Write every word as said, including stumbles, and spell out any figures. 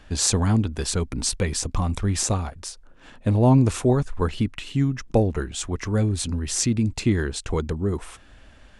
surrounded this open space upon three sides, and along the fourth were heaped huge boulders which rose in receding tiers toward the roof.